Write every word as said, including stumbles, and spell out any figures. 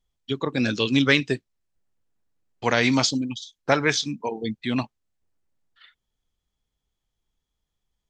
Yo creo que en el dos mil veinte, por ahí más o menos, tal vez o veintiuno.